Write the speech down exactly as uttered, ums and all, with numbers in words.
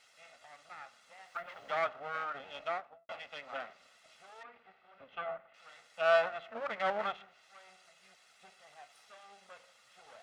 God's word and not hold anything back. And so uh, this morning I want us